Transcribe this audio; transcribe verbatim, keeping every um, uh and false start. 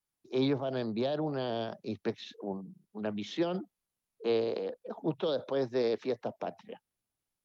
ellos van a enviar una, un, una misión eh, justo después de Fiestas Patrias.